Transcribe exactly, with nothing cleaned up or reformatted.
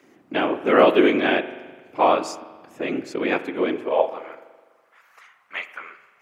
Now, they're all doing that pause thing, so we have to go into all of them and make them